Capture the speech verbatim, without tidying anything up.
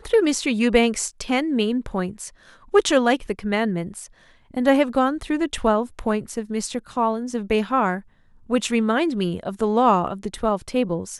through Mister Eubank's ten main points, which are like the commandments, and I have gone through the twelve points of Mister Collins of Behar, which remind me of the law of the twelve tables.